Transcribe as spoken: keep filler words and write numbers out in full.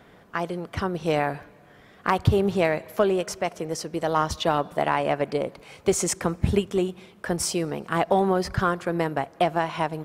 I didn't come here. I came here fully expecting this would be the last job that I ever did. This is completely consuming. I almost can't remember ever having